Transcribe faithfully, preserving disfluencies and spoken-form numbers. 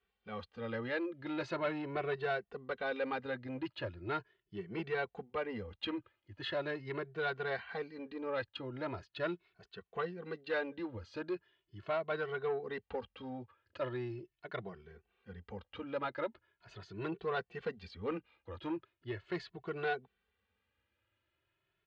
ለአውስትራሊያውያን ግለሰባዊ መረጃ ጥበቃ ለማድረግ እንዲቻልና የሚዲያ ኩባንያዎችም የተሻለ የመደራደሪያ ኃይል እንዲኖራቸው ለማስቻል አስቸኳይ እርምጃ እንዲወሰድ ይፋ ባደረገው ሪፖርቱ ጥሪ አቅርቧል። ሪፖርቱን ለማቅረብ አስራ ስምንት ወራት የፈጀ ሲሆን ትኩረቱም የፌስቡክና